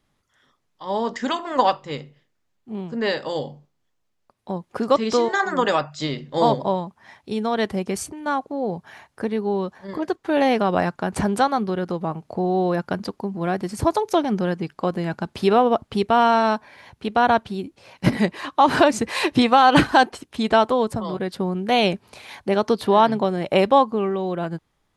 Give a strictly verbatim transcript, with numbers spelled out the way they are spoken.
어, 들어본 것 같아. 응. 근데, 어, 어, 되게 그것도, 신나는 노래 맞지? 어, 어, 어, 이 노래 되게 신나고, 그리고 응, 콜드플레이가 막 약간 잔잔한 노래도 많고, 약간 조금 뭐라 해야 되지? 서정적인 노래도 있거든. 약간 비바, 비바, 비바라 비, 아, 씨, 비바라 비다도 참 어, 노래 좋은데, 내가 또 좋아하는 응. 거는 에버글로우라는